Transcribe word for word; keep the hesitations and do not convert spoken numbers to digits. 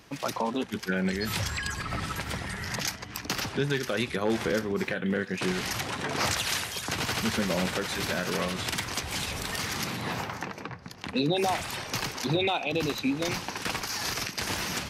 I'm like, called it. Look at that nigga. This nigga thought he could hold forever with a Captain America shit. This nigga on purchase the Adderalls. Isn't it not? Isn't it not end of the season?